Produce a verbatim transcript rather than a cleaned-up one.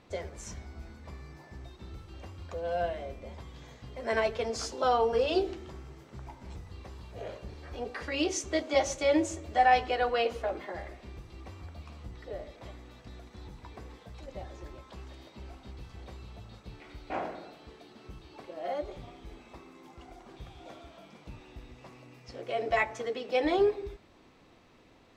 distance. Good. And then I can slowly increase the distance that I get away from her. Good. Good. So again, back to the beginning.